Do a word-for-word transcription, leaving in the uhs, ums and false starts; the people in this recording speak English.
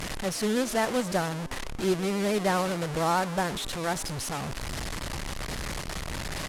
As soon as that was done, Evening lay down on the broad bench to rest himself.